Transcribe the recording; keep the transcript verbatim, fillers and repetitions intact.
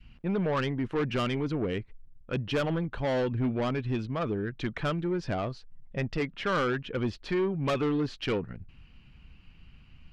In the morning, before Johnny was awake, a gentleman called who wanted his mother to come to his house and take charge of his two motherless children.